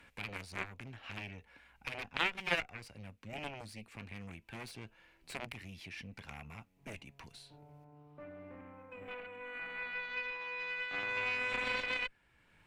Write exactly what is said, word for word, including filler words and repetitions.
deiner Sorgen heil. Eine Arie aus einer Bühnenmusik von Henry Purcell zum griechischen Drama Ödipus.